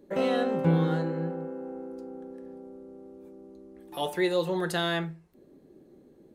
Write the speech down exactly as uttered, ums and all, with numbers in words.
And one. All three of those one more time.